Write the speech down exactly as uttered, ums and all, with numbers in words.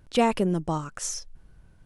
Jack in the Box.